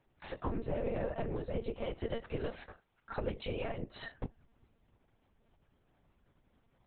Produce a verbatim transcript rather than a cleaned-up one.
Ontario and was educated at Guelph Collegiate.